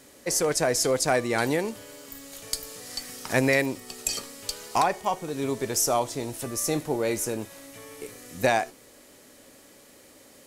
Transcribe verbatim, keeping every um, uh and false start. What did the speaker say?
Saute, saute the onion, and then I pop a little bit of salt in for the simple reason that